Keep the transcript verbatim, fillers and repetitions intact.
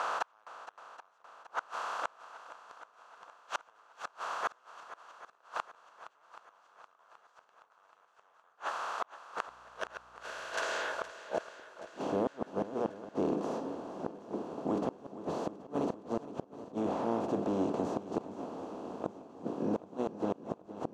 You have to be consistent.